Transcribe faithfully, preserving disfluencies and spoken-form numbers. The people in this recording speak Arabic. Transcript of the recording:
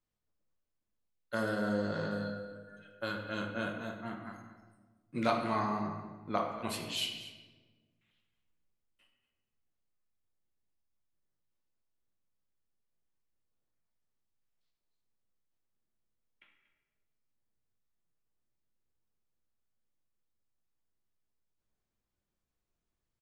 آه آه آه آه آه آه. لا ما لا ما فيش.